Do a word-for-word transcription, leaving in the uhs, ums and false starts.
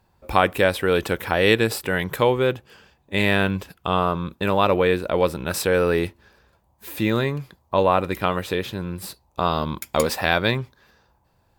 Podcast really took hiatus during COVID, and um, in a lot of ways, I wasn't necessarily feeling a lot of the conversations um, I was having.